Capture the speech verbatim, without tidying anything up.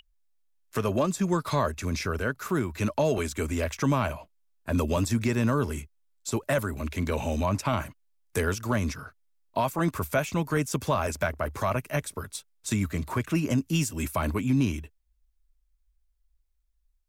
For the ones who work hard to ensure their crew can always go the extra mile, and the ones who get in early so everyone can go home on time, there's Grainger, offering professional-grade supplies backed by product experts so you can quickly and easily find what you need.